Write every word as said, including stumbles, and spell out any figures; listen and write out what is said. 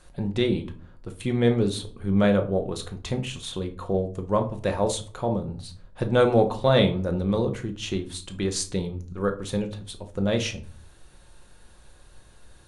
Indeed, the few members who made up what was contemptuously called the rump of the House of Commons had no more claim than the military chiefs to be esteemed the representatives of the nation.